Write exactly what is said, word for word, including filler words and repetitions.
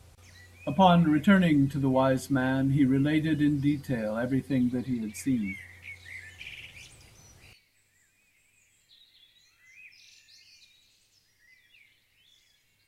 Upon returning to the wise man, he related in detail everything that he had seen.